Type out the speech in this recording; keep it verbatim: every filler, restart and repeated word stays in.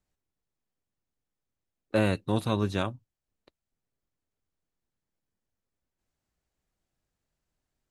Evet, not alacağım.